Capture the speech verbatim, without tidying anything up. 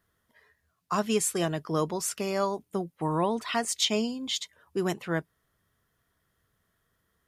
Obviously, on a global scale, the world has changed. We went through a